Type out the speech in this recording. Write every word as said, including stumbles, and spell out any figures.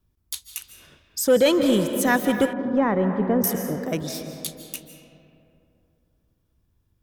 Sodangi ta fi duk yaran gidansu ƙoƙari.